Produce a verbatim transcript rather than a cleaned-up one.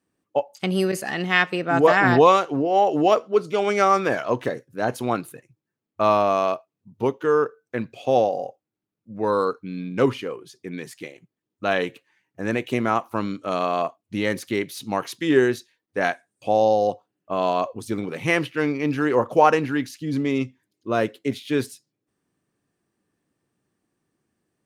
Oh, and he was unhappy about what, that. What, what, what was going on there? Okay, that's one thing. Uh, Booker and Paul were no-shows in this game. Like, and then it came out from uh, the Anscape's Mark Spears that Paul uh, was dealing with a hamstring injury or a quad injury, excuse me. Like, it's just